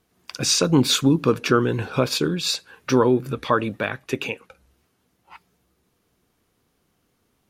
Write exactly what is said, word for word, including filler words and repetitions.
A sudden swoop of German hussars drove the party back to camp.